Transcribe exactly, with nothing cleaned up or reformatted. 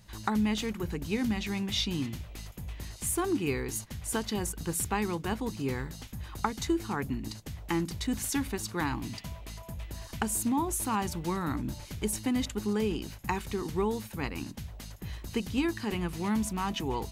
are measured with a gear measuring machine. Some gears, such as the spiral bevel gear, are tooth hardened and tooth surface ground. A small size worm is finished with lathe after roll threading. The gear cutting of worm's module